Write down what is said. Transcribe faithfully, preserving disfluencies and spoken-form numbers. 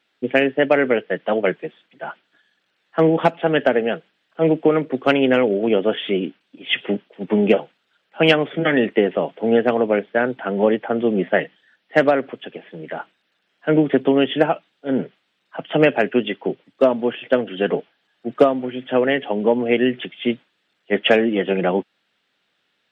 미사일 세 발을 발사했다고 발표했습니다. 한국 합참에 따르면 한국군은 북한이 이날 오후 여섯 시 이십구 분경 평양 순안 일대에서 동해상으로 발사한 단거리 탄도미사일 세 발을 포착했습니다. 한국 대통령실은 합참의 발표 직후 국가안보실장 주재로 국가안보실 차원의 점검회의를 즉시 개최할 예정이라고